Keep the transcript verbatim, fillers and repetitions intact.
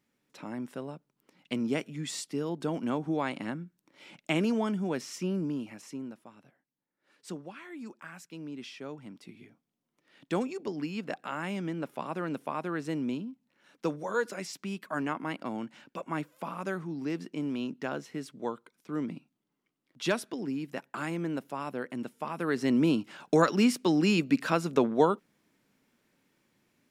Time, Philip? And yet you still don't know who I am? Anyone who has seen me has seen the Father. So why are you asking me to show him to you? Don't you believe that I am in the Father and the Father is in me? The words I speak are not my own, but my Father who lives in me does his work through me. Just believe that I am in the Father and the Father is in me, or at least believe because of the work